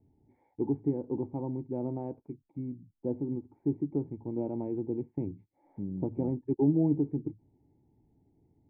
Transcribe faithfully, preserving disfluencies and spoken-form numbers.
Eu gostei, eu gostava muito dela na época que, dessas músicas que você citou, assim, quando eu era mais adolescente. Sim, Só que ela sim. entregou muito, assim, porque